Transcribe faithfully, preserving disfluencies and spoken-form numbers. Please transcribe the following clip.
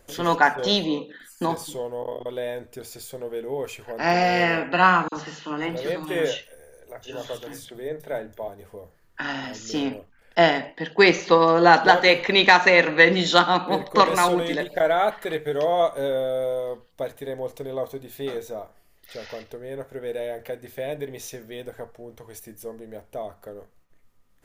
se, Sono cattivi? se No. sono lenti o se sono veloci, Eh, quantomeno. bravo, se sono lenti o sono veloci. Sicuramente eh, la prima cosa che subentra è il panico, Eh, sì. almeno. Eh, per questo la, la Per, tecnica serve, diciamo, per come torna sono io di utile. carattere, però, eh, partirei molto nell'autodifesa. Cioè, quantomeno proverei anche a difendermi se vedo che appunto questi zombie mi attaccano.